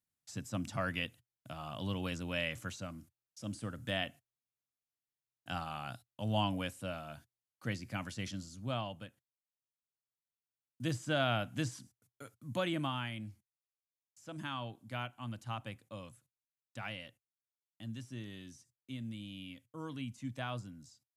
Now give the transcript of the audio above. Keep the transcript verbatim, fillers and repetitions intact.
at some target uh, a little ways away for some some sort of bet, uh, along with uh, crazy conversations as well. But this uh, this buddy of mine somehow got on the topic of diet, and this is in the early two thousands.